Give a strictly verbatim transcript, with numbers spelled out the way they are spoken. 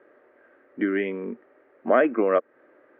During my growing up,